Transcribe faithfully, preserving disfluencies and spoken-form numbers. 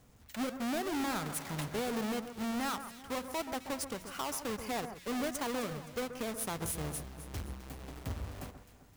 Yet many moms can barely make enough to afford the cost of household help and let alone daycare services.